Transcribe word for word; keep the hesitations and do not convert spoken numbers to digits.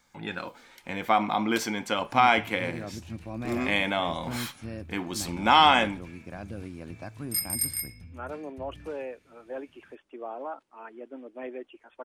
You know, and if I'm I'm listening to a podcast and um it was some non Naravno, mnoštvo je velikih festivala, a jedan od najvećih, a